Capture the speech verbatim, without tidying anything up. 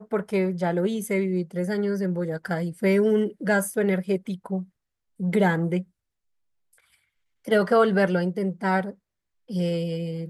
porque ya lo hice, viví tres años en Boyacá y fue un gasto energético grande. Creo que volverlo a intentar, eh,